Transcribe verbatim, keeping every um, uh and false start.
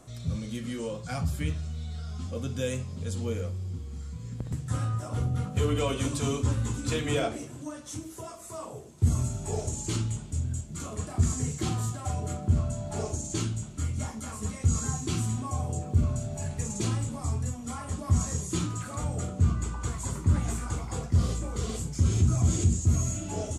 I'm gonna give you an outfit of the day as well. Here we go, YouTube. Check me out.